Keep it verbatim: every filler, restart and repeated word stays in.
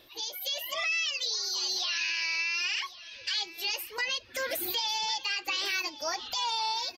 This is Malia. I just wanted to say that I had a good day.